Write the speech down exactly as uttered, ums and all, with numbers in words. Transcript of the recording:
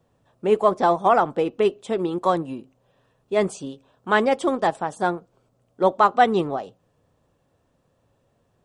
美國就可能被逼出面干預。因此，萬一衝突發生，陸伯賓認為